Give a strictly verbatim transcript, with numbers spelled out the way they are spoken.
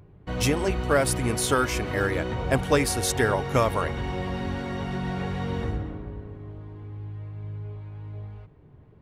Gently press the insertion area and place a sterile covering.